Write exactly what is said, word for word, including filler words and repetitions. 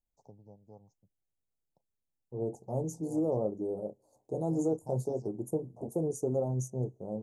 İşte biliyorum, görmüştüm. Evet, aynısı bizde de vardı ya. Genelde Evet, zaten şey yapıyor. intersection. Bütün bütün liseler aynısını yapıyor.